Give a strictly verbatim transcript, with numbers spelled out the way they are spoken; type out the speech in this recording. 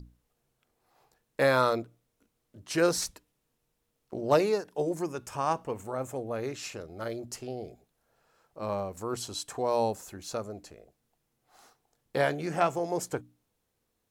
and just lay it over the top of Revelation nineteen, uh, verses twelve through seventeen. And you have almost a